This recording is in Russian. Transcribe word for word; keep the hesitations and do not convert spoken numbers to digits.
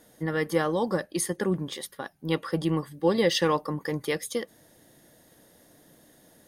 диалога и сотрудничества, необходимых в более широком контексте